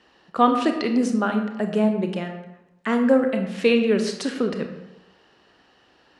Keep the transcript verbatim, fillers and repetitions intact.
Conflict in his mind again began. Anger and failure stifled him.